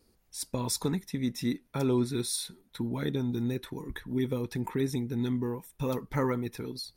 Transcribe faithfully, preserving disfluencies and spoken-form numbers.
Sparse connectivity allows us to widen the network without increasing the number of par parameters.